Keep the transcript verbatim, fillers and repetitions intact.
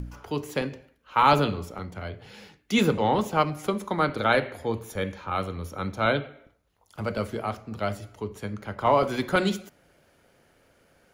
Prozent Haselnussanteil. Diese Bons haben fünf Komma drei Prozent Haselnussanteil, aber dafür achtunddreißig Prozent Kakao. Also Sie können nicht